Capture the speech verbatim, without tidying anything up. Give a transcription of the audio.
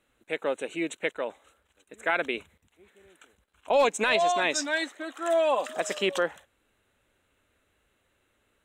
Pickerel, it's a huge pickerel. It's gotta be. Oh, it's nice, oh, it's nice. It's a nice pickerel. That's a keeper.